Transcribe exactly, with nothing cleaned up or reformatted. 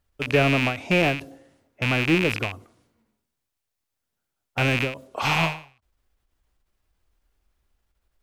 look down on my hand, and my ring is gone. And I go, oh.